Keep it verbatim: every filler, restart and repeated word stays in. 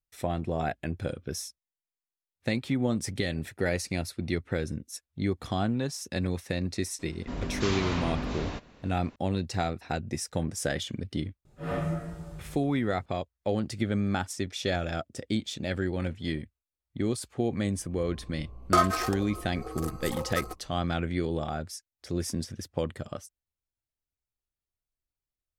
find light and purpose. Thank you once again for gracing us with your presence. Your kindness and authenticity are truly remarkable, and I'm honoured to have had this conversation with you. Before we wrap up, I want to give a massive shout out to each and every one of you. Your support means the world to me, and I'm truly thankful that you take the time out of your lives to listen to this podcast.